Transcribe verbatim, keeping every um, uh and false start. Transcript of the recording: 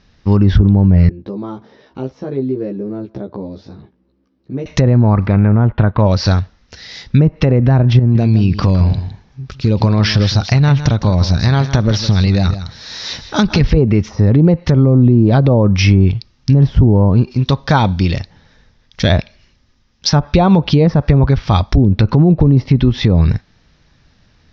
sul momento, ma alzare il livello è un'altra cosa, mettere Morgan è un'altra cosa, mettere Dargen d'amico, chi lo conosce lo sa, è un'altra cosa, è un'altra personalità. Anche Fedez, rimetterlo lì ad oggi nel suo intoccabile, cioè sappiamo chi è, sappiamo che fa, punto, è comunque un'istituzione.